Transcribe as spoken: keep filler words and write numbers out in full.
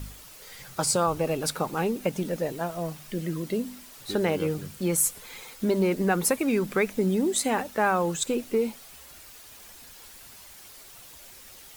Og så hvad der ellers kommer, ikke? Adil og Daller og Dudley ikke? Sådan det er det jo. Yes. Men øh, nå, så kan vi jo break the news her. Der er jo sket det.